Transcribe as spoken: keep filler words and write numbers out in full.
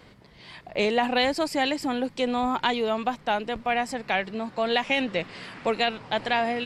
Eh, las redes sociales son los que nos ayudan bastante para acercarnos con la gente, porque a, a través